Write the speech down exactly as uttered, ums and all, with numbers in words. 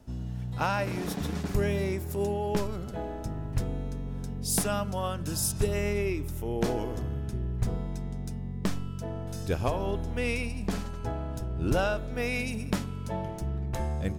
I used to pray for someone to stay for, to hold me, love me, and